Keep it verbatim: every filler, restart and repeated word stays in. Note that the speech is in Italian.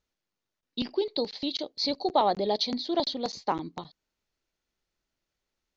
Il Quinto Ufficio si occupava della censura sulla stampa.